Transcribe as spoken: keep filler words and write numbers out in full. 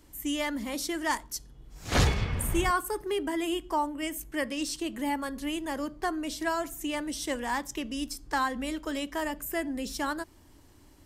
CM है शिवराज। सियासत में भले ही कांग्रेस प्रदेश के गृह मंत्री नरोत्तम मिश्रा और सीएम शिवराज के बीच तालमेल को लेकर अक्सर निशाना